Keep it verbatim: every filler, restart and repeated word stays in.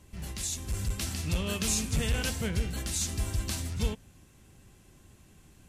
Loving teddy bear.